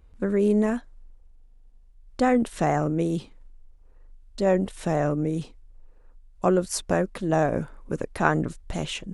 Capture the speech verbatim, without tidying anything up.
Verena, don't fail me. Don't fail me. Olive spoke low, with a kind of passion.